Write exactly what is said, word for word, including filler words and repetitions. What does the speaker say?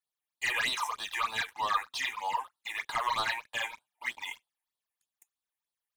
Era hijo de John Edward Gilmore y de Caroline Ann Whitney.